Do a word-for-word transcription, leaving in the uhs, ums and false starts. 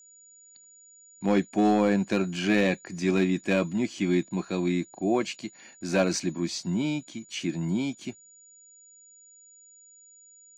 Мой поинтер Джек деловито обнюхивает моховые кочки, заросли брусники, черники.